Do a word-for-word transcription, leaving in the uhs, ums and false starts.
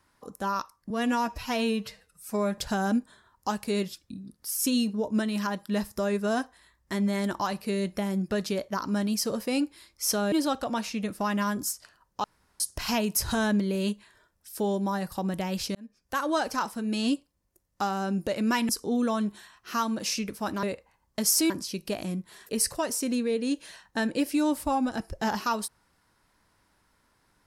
that when I paid for a term, I could see what money I had left over, and then I could then budget that money sort of thing. So as soon as I got my student finance, I just paid termly for my accommodation. That worked out for me, um, but it mainly all on how much student finance as soon as you're getting. It's quite silly really. Um, if you're from a, a house